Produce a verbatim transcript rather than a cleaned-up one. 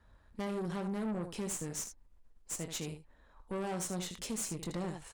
"Now you'll have no more kisses," said she, "or else I should kiss you to death."